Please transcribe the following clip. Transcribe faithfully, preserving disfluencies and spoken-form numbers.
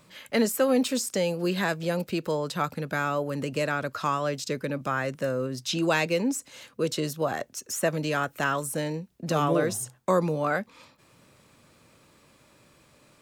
And it's so interesting. We have young people talking about when they get out of college, they're going to buy those G-Wagons, which is what, seventy odd thousand dollars or more.